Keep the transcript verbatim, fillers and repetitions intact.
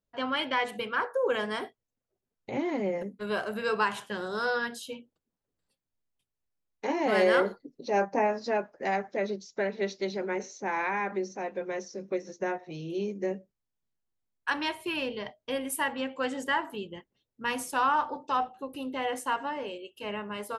tem uma idade bem madura, né? É, Viveu, viveu bastante, não é é, não? já tá, já, é, que a gente espera que já esteja mais sábio, saiba mais coisas da vida. A minha filha, ele sabia coisas da vida, mas só o tópico que interessava a ele, que era mais ou